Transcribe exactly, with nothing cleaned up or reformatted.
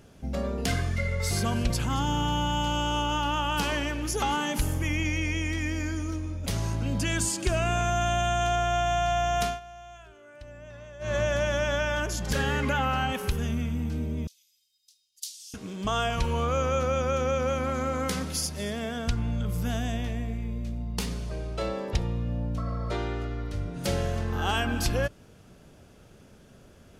Sometimes I feel discouraged and I think my work's in vain. I'm